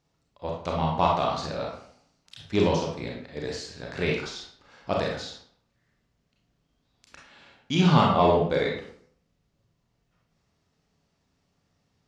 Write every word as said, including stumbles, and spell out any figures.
ottamaan pataan siellä filosofien edessä siellä Kreikassa, Ateenassa. Ihan alun perin